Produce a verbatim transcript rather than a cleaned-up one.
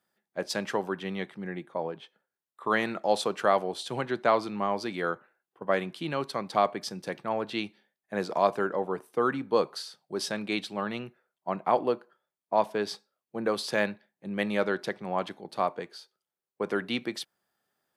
at Central Virginia Community College. Corinne also travels two hundred thousand miles a year, providing keynotes on topics in technology, and has authored over thirty books with Cengage Learning on Outlook, Office, Windows ten, and many other technological topics. With her deep experience